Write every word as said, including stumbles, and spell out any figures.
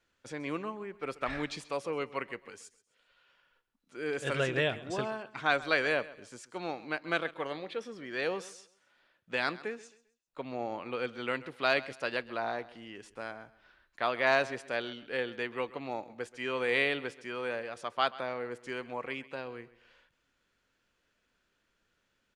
No sé ni uno, güey, pero está muy chistoso, güey, porque pues... Es la idea. Que, es el... Ajá, es la idea. Pues es como... Me, me recordó mucho a esos videos de antes, como el de Learn to Fly, que está Jack Black y está Kyle Gass y está el, el Dave Grohl como vestido de él, vestido de azafata, güey, vestido de morrita, güey.